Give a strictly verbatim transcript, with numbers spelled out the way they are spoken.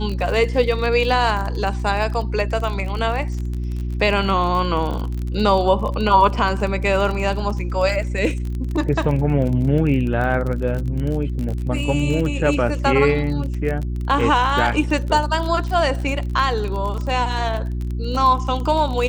nunca. De hecho, yo me vi la, la saga completa también una vez, pero no, no, no hubo, no hubo chance, me quedé dormida como cinco veces. Que son como muy largas, muy como van sí, con mucha paciencia. Ajá, exacto. Y se tardan mucho a decir algo, o sea, no, son como muy